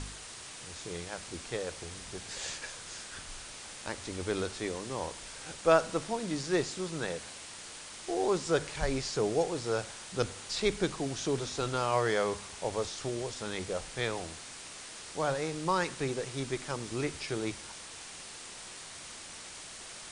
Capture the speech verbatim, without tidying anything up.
So you have to be careful with acting ability or not. But the point is this, wasn't it? What was the case, or what was the, the typical sort of scenario of a Schwarzenegger film? Well, it might be that he becomes literally